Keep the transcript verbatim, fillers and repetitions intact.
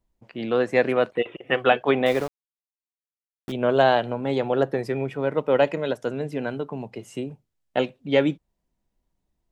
Aquí lo decía arriba, Tesis en blanco y negro. Y no la, no me llamó la atención mucho verlo, pero ahora que me la estás mencionando, como que sí. Al- ya vi,